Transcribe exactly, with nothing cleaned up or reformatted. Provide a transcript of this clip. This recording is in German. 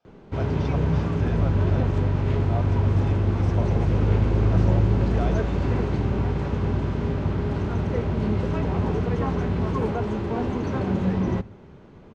Also ich habe mich selber nicht als Nazi gesehen, das war auch, das war auch nicht die Einrichtung.